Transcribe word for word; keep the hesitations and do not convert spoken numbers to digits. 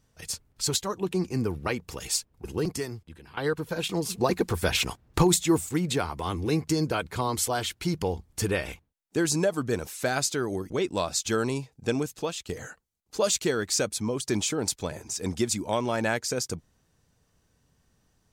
So start looking in the right place. With LinkedIn, you can hire professionals like a professional. Post your free job on linkedin dot com slash people today. There's never been a faster or weight loss journey than with PlushCare. PlushCare accepts most insurance plans and gives you online access to